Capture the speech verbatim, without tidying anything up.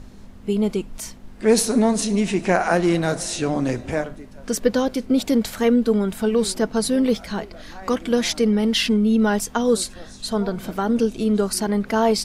Benedikt. Questo non significa alienazione, perdita. Das bedeutet nicht Entfremdung und Verlust der Persönlichkeit. Gott löscht den Menschen niemals aus, sondern verwandelt ihn durch seinen Geist